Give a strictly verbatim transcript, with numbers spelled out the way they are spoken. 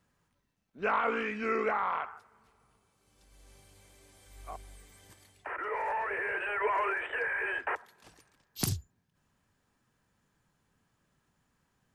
Yari Yurat!